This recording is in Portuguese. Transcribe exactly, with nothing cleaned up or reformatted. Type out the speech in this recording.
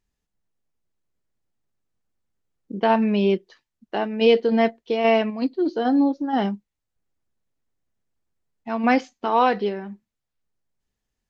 Dá medo. Dá medo, né? Porque é muitos anos, né? É uma história.